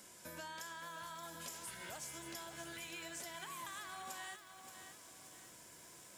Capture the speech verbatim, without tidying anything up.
Found, rustling of the leaves and